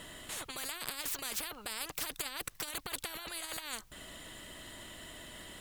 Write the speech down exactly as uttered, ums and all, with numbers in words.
मला आज माझ्या बँक खात्यात कर परतावा मिळाला